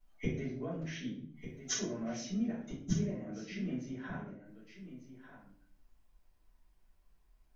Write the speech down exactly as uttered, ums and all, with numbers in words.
e del Guangxi furono assimilati divenendo cinesi Han.